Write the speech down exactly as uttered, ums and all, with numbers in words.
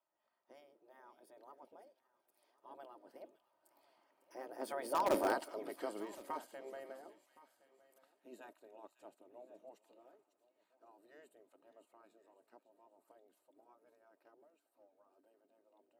He now is in love with me. I'm in love with him. And as a result of that, and because of his trust in me now, he's acting like just a normal horse today. I've used him for demonstrations on a couple of other things for my video cameras, for uh, D V D that I'm